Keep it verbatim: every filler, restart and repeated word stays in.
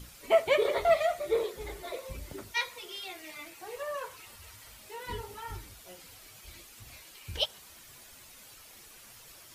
Sige yan na. Ano? Kaya ano ka?